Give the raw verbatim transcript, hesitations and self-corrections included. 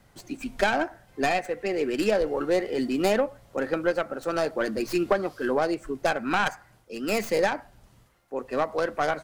justificada, la A F P debería devolver el dinero. Por ejemplo, esa persona de cuarenta y cinco años que lo va a disfrutar más en esa edad, porque va a poder pagar